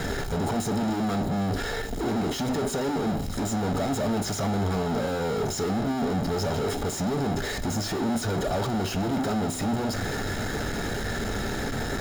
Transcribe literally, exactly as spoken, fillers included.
Da bekommst du natürlich jemanden irgendeine Geschichte erzählen und das in einem ganz anderen Zusammenhang äh, senden und was auch oft passiert und das ist für uns halt auch immer schwierig, dann wenn es hinkommst.